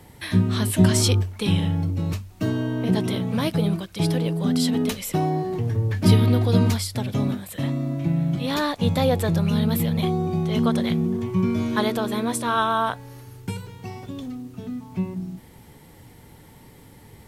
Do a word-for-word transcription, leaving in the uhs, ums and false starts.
恥ずかしいっていう。えだってマイクに向かって一人でこうやって喋ってるんですよ。自分の子供がしてたらどう思います？いやー痛いやつだと思われますよね。ということでありがとうございました。